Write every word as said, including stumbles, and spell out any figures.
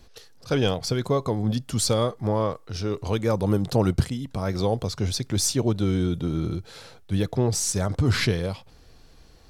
Très bien. Vous savez quoi, quand vous me dites tout ça, moi, je regarde en même temps le prix, par exemple, parce que je sais que le sirop de, de, de Yacon, c'est un peu cher.